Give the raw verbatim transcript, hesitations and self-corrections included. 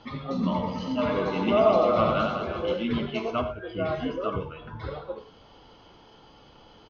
En synagogue et l'église du rabbin est l'unique exemple qui existe en Lorraine.